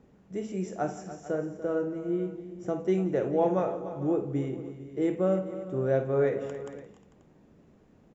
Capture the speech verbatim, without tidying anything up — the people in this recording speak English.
This is certainly something that Walmart would be able to leverage